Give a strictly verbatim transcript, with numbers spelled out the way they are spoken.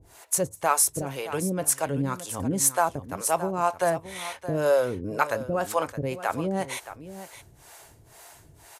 cesta z Prahy do Německa, do nějakého města, tak tam zavoláte na ten telefon, který tam je.